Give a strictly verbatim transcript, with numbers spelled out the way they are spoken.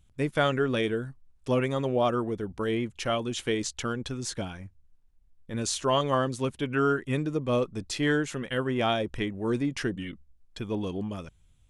They found her later, floating on the water with her brave, childish face turned to the sky. And as strong arms lifted her into the boat, the tears from every eye paid worthy tribute to the little mother.